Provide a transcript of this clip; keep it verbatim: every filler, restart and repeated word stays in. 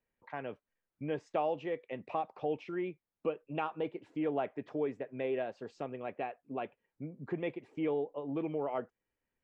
kind of nostalgic and pop culture-y, but not make it feel like the toys that made us or something like that, like could make it feel a little more art.